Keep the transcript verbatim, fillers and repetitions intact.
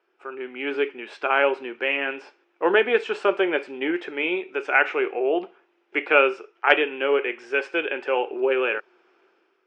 For new music, new styles, new bands. Or maybe it's just something that's new to me that's actually old because I didn't know it existed until way later.